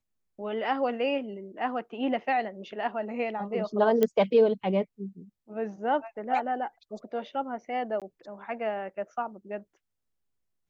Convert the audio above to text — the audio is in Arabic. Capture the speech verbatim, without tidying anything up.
والقهوة اللي هي القهوة التقيلة فعلا، مش القهوة اللي هي العادية مش اللي هو وخلاص. النسكافيه والحاجات دي. بالظبط، لا لا لا، وكنت بشربها سادة وبت- وحاجة كانت صعبة بجد.